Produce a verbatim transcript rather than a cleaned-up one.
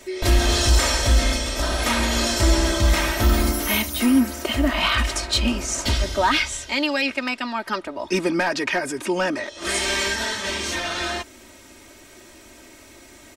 I have dreams that I have to chase. The glass? Any way you can make them more comfortable. Even magic has its limit.